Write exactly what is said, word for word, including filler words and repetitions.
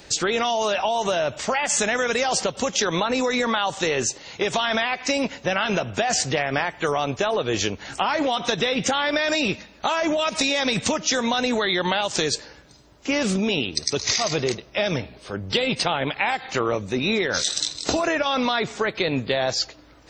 and all the, all the press and everybody else to put your money where your mouth is. If I'm acting, then I'm the best damn actor on television. I want the Daytime Emmy. I want the Emmy. Put your money where your mouth is. Give me the coveted Emmy for Daytime Actor of the Year. Put it on my frickin' desk.